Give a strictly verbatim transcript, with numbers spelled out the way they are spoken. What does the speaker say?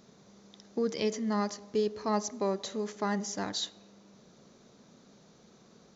Would it not be possible to find such?